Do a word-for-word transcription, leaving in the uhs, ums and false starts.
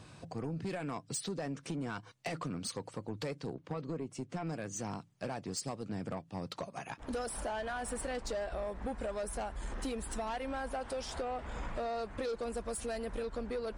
Korumpirano, studentkinja Ekonomskog fakulteta u Podgorici Tamara za Radio Slobodna Evropa odgovara. Dosta nas se sreće upravo sa tim stvarima, zato što prilikom zaposlenja, prilikom bilo